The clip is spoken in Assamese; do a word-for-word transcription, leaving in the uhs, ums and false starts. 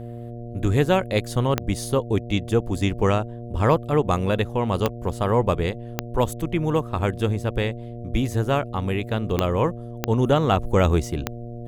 দুহেজাৰ এক চনত বিশ্ব ঐতিহ্য পুঁজিৰ পৰা ভাৰত আৰু বাংলাদেশৰ মাজত প্ৰচাৰৰ বাবে প্ৰস্তুতিমূলক সাহায্য হিচাপে বিশ হাজাৰ আমেৰিকান ডলাৰৰ অনুদান লাভ কৰা হৈছিল।